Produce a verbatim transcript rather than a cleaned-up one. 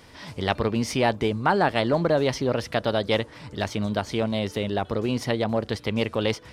En la provincia de Málaga, el hombre había sido rescatado ayer en las inundaciones en la provincia y ha muerto este miércoles